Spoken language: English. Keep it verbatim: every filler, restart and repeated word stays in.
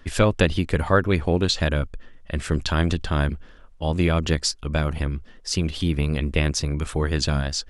He felt that he could hardly hold his head up, and from time to time all the objects about him seemed heaving and dancing before his eyes.